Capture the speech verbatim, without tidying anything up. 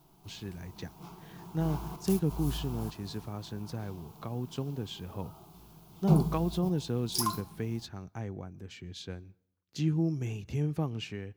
事来讲。那这个故事呢，其实发生在我高中的时候。那我高中的时候是一个非常爱玩的学生，几乎每天放学